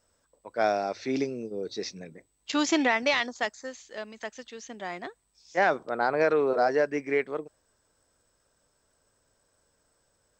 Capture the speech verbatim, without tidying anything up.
ఒక ఫీలింగ్ వచ్చేసిందండి. చూసిండ్రా అండి ఆయన సక్సెస్? మీ సక్సెస్ చూసిండ్రా ఆయన? యా, నాన్నగారు రాజా ది గ్రేట్ వరకు